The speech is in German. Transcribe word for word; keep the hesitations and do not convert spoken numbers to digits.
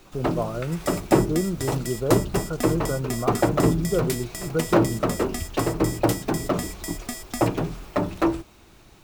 den Wahlen, denen den gewählten Vertretern die Macht nur widerwillig übergeben wird.